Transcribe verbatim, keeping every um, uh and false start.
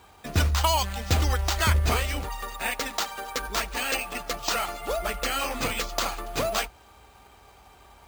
Talking Stuart Scott. Why you acting like I ain't get the job? Like I don't know your spot. Like